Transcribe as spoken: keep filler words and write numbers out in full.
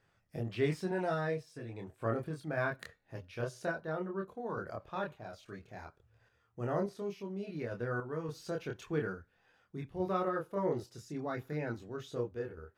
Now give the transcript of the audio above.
And Jason and I, sitting in front of his Mac, had just sat down to record a podcast recap, when on social media there arose such a twitter. We pulled out our phones to see why fans were so bitter.